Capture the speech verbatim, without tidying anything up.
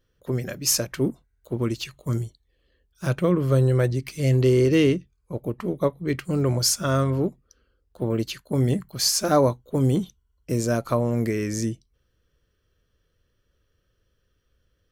kkumi na bisatu ku buli kikumi, ate oluvannyuma gikendeere okutuuka ku bitundu musanvu ku buli kikumi ku ssaawa kkumi ez'akawungeezi.